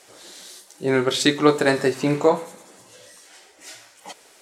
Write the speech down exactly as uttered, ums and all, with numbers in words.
Y en el versículo treinta y cinco